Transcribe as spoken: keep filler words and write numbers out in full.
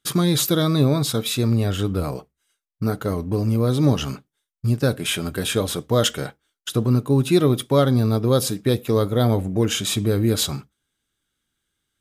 С моей стороны он совсем не ожидал. Нокаут был невозможен. Не так еще накачался Пашка, чтобы нокаутировать парня на двадцать пять килограммов больше себя весом.